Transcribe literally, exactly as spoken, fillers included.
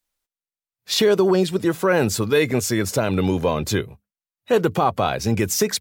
Share the wings with your friends so they can see it's time to move on too. Head to Popeyes and get six